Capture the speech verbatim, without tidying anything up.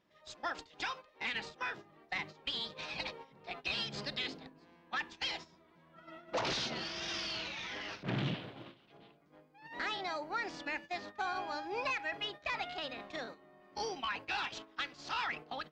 Smurfs to jump, and a Smurf, that's me, to gauge the distance. Watch this. I know one Smurf this fall will never be dedicated to. Oh, my gosh! I'm sorry, Poet.